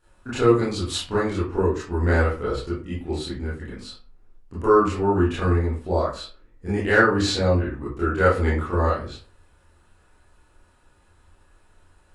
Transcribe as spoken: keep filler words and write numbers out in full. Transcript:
Tokens of spring's approach were manifest of equal significance. The birds were returning in flocks, and the air resounded with their deafening cries.